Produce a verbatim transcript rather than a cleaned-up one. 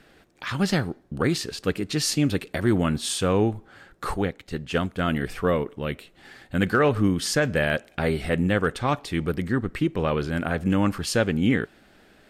how is that racist? Like, it just seems like everyone's so quick to jump down your throat. Like, and the girl who said that I had never talked to, but the group of people I was in, I've known for seven years.